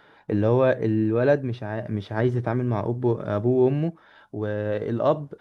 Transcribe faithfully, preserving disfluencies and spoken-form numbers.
اللي هو الولد مش عا... مش عايز يتعامل مع أبوه أبوه وأمه، والأب